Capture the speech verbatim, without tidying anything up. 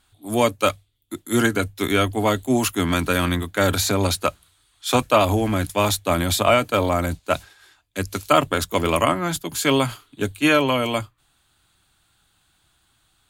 vuotta yritetty, joku vai kuusikymmentä jo niin käydä sellaista sotaa huumeita vastaan, jossa ajatellaan, että, että tarpeeksi kovilla rangaistuksilla ja kielloilla